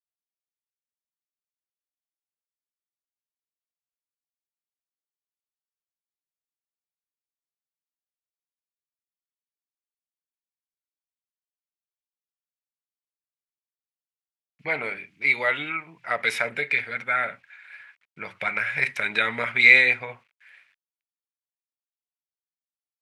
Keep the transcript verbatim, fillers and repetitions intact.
Bueno, igual, a pesar de que es verdad, los panas están ya más viejos.